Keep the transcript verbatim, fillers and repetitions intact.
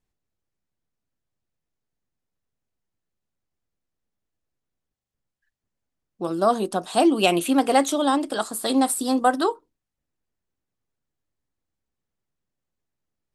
والله طب حلو، يعني في مجالات شغل عندك الاخصائيين النفسيين برضو؟